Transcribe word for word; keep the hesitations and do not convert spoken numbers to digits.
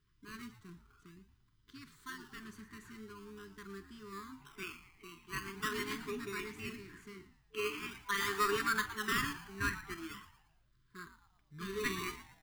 Directo, sí. ¿Qué falta nos está haciendo uno alternativo? Sí, sí, lamentablemente hay que decir que, sí. que para el gobierno nacional no es prioridad. Ah. Mire,